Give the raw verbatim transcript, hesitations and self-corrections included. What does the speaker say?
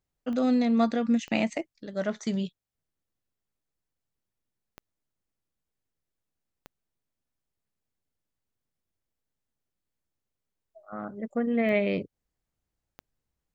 برضو ان المضرب مش مقاسك اللي جربتي بيه. آه، لكل